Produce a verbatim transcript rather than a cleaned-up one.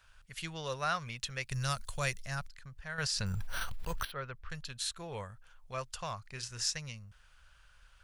If you will allow me to make a not quite apt comparison, books are the printed score, while talk is the singing.